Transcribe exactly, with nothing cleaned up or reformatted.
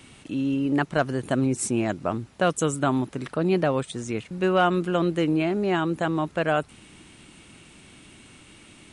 i naprawdę tam nic nie jadłam. To, co z domu, tylko nie dało się zjeść. Byłam w Londynie, miałam tam operację.